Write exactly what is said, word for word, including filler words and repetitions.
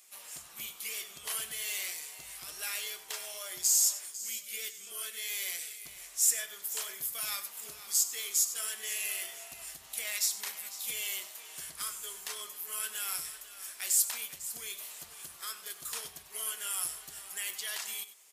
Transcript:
We get money. Lion boys, we get money. seven forty-five, Cooper stay stunning. Cash movie king, I'm the road runner. I speak quick, I'm the coke runner. Niger D.